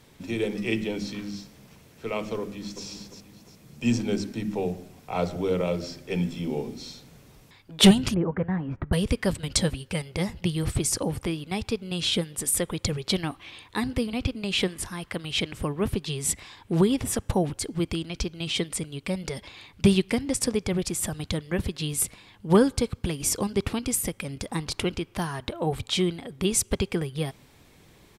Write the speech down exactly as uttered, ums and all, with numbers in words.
Humanitarian agencies, philanthropists, business people, as well as N G Os. Jointly organized by the government of Uganda, the Office of the United Nations Secretary General and the United Nations High Commission for Refugees, with support with the United Nations in Uganda, the Uganda Solidarity Summit on Refugees will take place on the twenty-second and twenty-third of June this particular year.